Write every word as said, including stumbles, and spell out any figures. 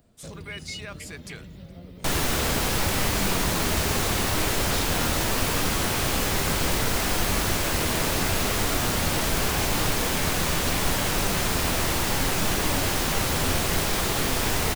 소르베 치약 세트.